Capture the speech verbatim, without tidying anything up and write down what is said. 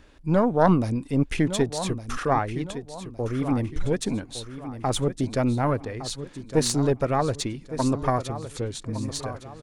No one then imputed to pride or even impertinence, as would be done nowadays, this liberality on the part of the first minister.